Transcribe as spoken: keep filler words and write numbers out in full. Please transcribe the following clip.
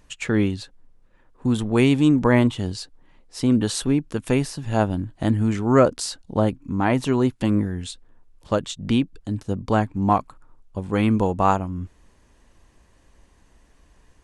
trees, whose waving branches seem to sweep the face of heaven, and whose roots, like miserly fingers, clutch deep into the black muck of Rainbow Bottom.